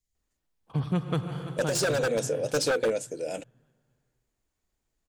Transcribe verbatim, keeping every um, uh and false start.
はい私ははいはい。わかりますよ。私はわかりますけど、あの、